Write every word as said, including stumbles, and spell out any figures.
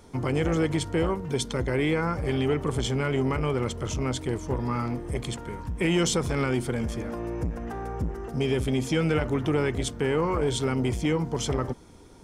Compañeros de X P O, destacaría el nivel profesional y humano de las personas que forman X P O. Ellos hacen la diferencia. Mi definición de la cultura de X P O es la ambición por ser la